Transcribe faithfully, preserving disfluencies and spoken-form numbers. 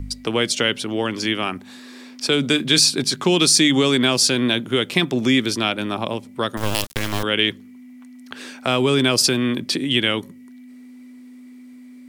the White Stripes and Warren Zevon. So the, just it's cool to see Willie Nelson, who I can't believe is not in the Hall of, Rock and Roll Hall of Fame already. Uh, Willie Nelson, t- you know,